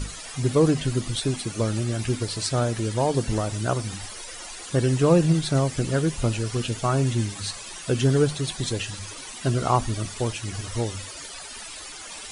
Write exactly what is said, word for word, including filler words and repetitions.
devoted to the pursuits of learning and to the society of all the polite and elegant, had enjoyed himself in every pleasure which a fine genius, a generous disposition, and an opulent fortune could afford.